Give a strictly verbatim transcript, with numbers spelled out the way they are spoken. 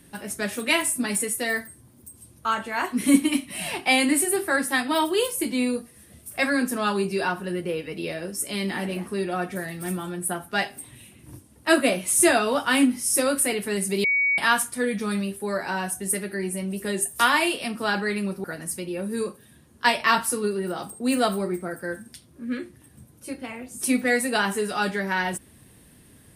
a special guest, my sister, Audra. And this is the first time, well, we used to do, every once in a while we do outfit of the day videos, and I'd include Audra and my mom and stuff, but okay, so I'm so excited for this video. I asked her to join me for a specific reason because I am collaborating with Warby Parker in this video, who I absolutely love. We love Warby Parker. Mm-hmm. Two pairs. Two pairs of glasses Audra has.